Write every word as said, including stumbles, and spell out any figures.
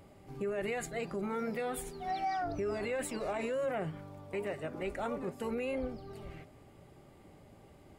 Hiwarias ay kumam Diyos. Hiwarias yu ayura. Ay dadap ay ang kutumin.